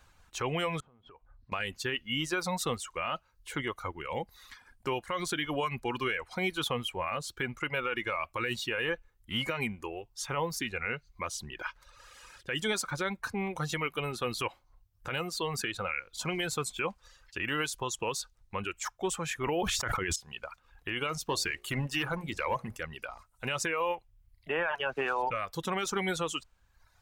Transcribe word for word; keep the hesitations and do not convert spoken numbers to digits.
정우영 선수, 마인츠의 이재성 선수가 출격하고요. 또 프랑스 리그 일 보르도의 황의조 선수와 스페인 프리메라리가 발렌시아의 이강인도 새로운 시즌을 맞습니다. 자, 이 중에서 가장 큰 관심을 끄는 선수, 단연 센세이셔널 손흥민 선수죠. 자, 일요일 스포츠버스 먼저 축구 소식으로 시작하겠습니다. 일간 스포츠의 김지한 기자와 함께합니다. 안녕하세요. 네, 안녕하세요. 자, 토트넘의 손흥민 선수